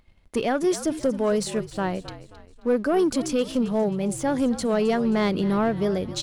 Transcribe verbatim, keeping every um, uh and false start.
The eldest of the boys replied, "We're going to take him home and sell him to a young man in our village.